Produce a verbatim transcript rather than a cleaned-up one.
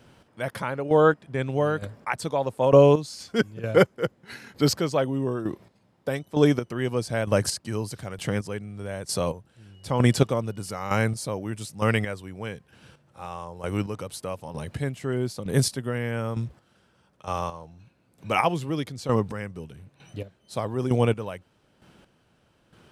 that kind of worked, didn't work. Yeah. I took all the photos. Yeah. Just because, like, we were, thankfully, the three of us had, like, skills to kind of translate into that. So mm. Tony took on the design. So we were just learning as we went. Um, like, we'd look up stuff on, like, Pinterest, on Instagram. Um, but I was really concerned with brand building. Yeah. So I really wanted to, like,